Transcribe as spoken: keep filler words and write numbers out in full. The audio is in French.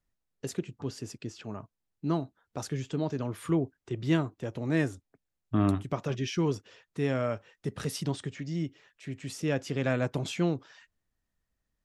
est-ce que tu te poses ces, ces questions-là? Non, parce que justement, tu es dans le flow, tu es bien, tu es à ton aise. Mmh. Tu partages des choses, tu es euh, précis dans ce que tu dis, tu, tu sais attirer l'attention.